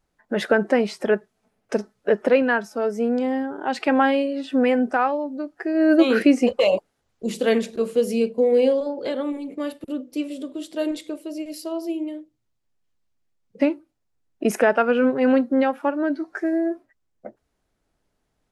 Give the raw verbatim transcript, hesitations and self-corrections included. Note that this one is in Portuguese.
Mas quando tens tra- tra- a treinar sozinha, acho que é mais mental do que, do que Sim, físico. até os treinos que eu fazia com ele eram muito mais produtivos do que os treinos que eu fazia sozinha. Sim. E se calhar estavas em muito melhor forma do que,